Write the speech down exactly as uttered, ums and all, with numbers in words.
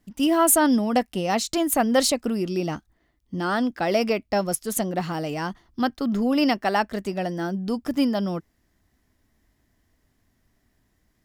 ಇತಿಹಾಸನ್ ನೋಡಕ್ಕೆ ಅಷ್ಟೇನ್ ಸಂದರ್ಶಕರು ಇರ್ಲಿಲ್ಲ. ನಾನ್ ಕಳೆಗೆಟ್ಟ ವಸ್ತುಸಂಗ್ರಹಾಲಯ ಮತ್ತು ಧೂಳಿನ ಕಲಾಕೃತಿಗಳನ್ನ ದುಃಖದಿಂದ ನೋಡ್ದೆ.